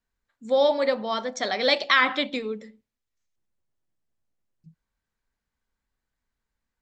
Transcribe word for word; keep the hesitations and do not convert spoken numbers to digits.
वो मुझे बहुत अच्छा लगा, लाइक एटीट्यूड।